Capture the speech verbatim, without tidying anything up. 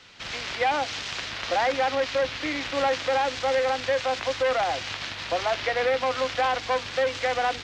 Justicia traiga a nuestro espíritu la esperanza de grandezas futuras por las que debemos luchar con fe inquebrantable.